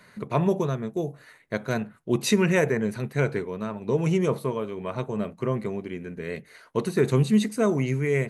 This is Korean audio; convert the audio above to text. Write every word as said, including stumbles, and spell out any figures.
그러니까 밥 먹고 나면 꼭 약간 오침을 해야 되는 상태가 되거나 막 너무 힘이 없어가지고 막 하거나 그런 경우들이 있는데 어떠세요? 점심 식사 후 이후에